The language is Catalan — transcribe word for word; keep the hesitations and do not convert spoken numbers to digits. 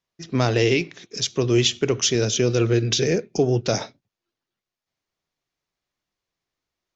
L'àcid maleic es produeix per oxidació del benzè o butà.